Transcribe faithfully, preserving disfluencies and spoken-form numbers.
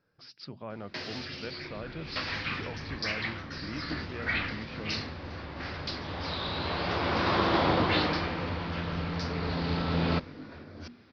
zu Rainer Krumms Webseite, die auch zu seinen lesenswerten Büchern